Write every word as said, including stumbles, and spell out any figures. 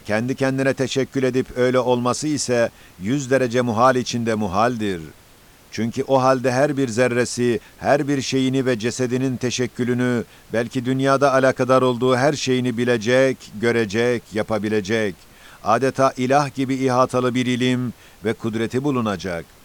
Kendi kendine teşekkül edip öyle olması ise yüz derece muhal içinde muhaldir. Çünkü o halde her bir zerresi, her bir şeyini ve cesedinin teşekkülünü, belki dünyada alakadar olduğu her şeyini bilecek, görecek, yapabilecek, adeta ilah gibi ihatalı bir ilim ve kudreti bulunacak.